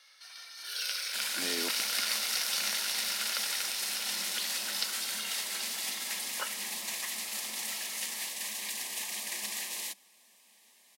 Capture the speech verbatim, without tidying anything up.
Mais bon.